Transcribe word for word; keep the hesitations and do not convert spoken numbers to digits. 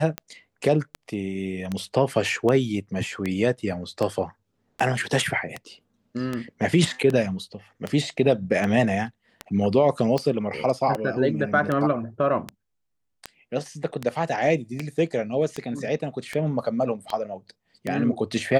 كلت يا مصطفى شوية مشويات يا مصطفى، انا ما شفتهاش في حياتي. امم مفيش كده يا مصطفى، مفيش كده بأمانة يعني. الموضوع كان واصل لمرحلة صعبة حتى قوي تلاقيك من دفعت المطعم. مبلغ محترم. يا اسطى انت كنت دفعت عادي، دي الفكرة ان هو بس كان ساعتها انا ما كنتش فاهم هم كملهم في حضر الموت يعني. انا ما امم كنتش فاهم